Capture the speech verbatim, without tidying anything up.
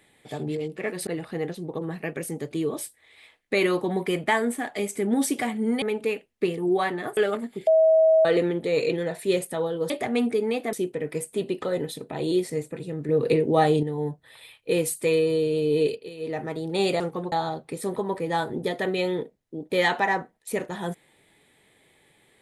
también creo que son de los géneros un poco más representativos, pero como que danza, este, músicas netamente peruanas, lo vas a escuchar probablemente en una fiesta o algo así. Netamente, neta, sí, pero que es típico de nuestro país, es por ejemplo el huayno, este, eh, la marinera, son como, que son como que dan, ya también te da para ciertas